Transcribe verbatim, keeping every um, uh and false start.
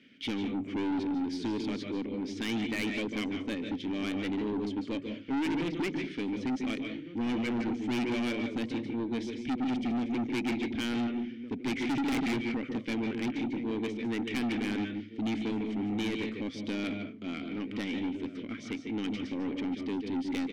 Jungle Cruise and the Suicide Squad on the same day, both out on the thirtieth of July, and then in August we've got a really nice mix of films, things like Ryan Reynolds and Free Guy on the thirteenth of August, People Just Do Nothing Big in Japan, the big fifth debut of Corrupt F M on the eighteenth of August, and then Candyman, the new film from Nia DaCosta, uh, an updating of the classic nineties horror, which I'm still too scared